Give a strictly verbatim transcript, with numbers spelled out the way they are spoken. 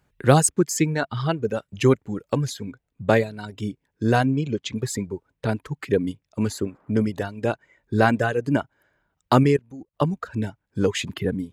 ꯔꯥꯖꯄꯨꯠꯁꯤꯡꯅ ꯑꯍꯥꯟꯕꯗ ꯖꯣꯙꯄꯨꯔ ꯑꯃꯁꯨꯡ ꯕꯌꯥꯅꯥꯒꯤ ꯂꯥꯟꯃꯤ ꯂꯨꯆꯤꯡꯕꯁꯤꯡꯕꯨ ꯇꯥꯟꯊꯣꯛꯈꯤꯔꯝꯃꯤ ꯑꯃꯁꯨꯡ ꯅꯨꯃꯤꯗꯥꯡꯗ ꯂꯥꯟꯗꯥꯔꯗꯨꯅ ꯑꯃꯦꯔꯕꯨ ꯑꯃꯨꯛ ꯍꯟꯅ ꯂꯧꯁꯤꯟꯈꯤꯔꯝꯃꯤ꯫